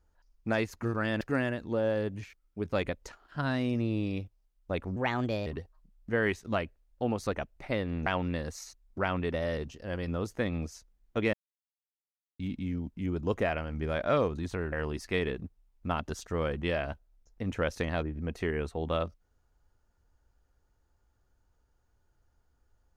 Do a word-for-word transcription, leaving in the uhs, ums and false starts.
nice granite granite ledge with like a tiny, like rounded, very like almost like a pen roundness, rounded edge. And I mean, those things again, you you, you would look at them and be like, oh, these are barely skated, not destroyed. Yeah, interesting how these materials hold up.